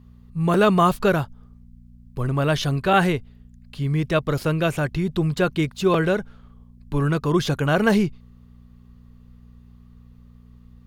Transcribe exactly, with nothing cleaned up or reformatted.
मला माफ करा, पण मला शंका आहे की मी त्या प्रसंगासाठी तुमच्या केकची ऑर्डर पूर्ण करू शकणार नाही.